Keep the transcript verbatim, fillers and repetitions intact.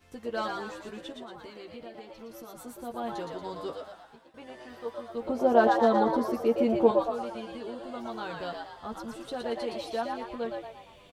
gram uyuşturucu madde ve bir adet ruhsatsız tabanca bulundu. iki bin üç yüz doksan dokuz araçla motosikletin kontrol edildiği uygulamalarda altmış üç araca işlem yapılır.